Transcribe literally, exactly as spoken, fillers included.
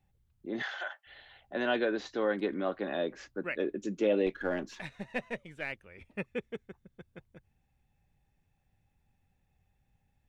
You know, and then I go to the store and get milk and eggs, but Right. it it's a daily occurrence. Exactly.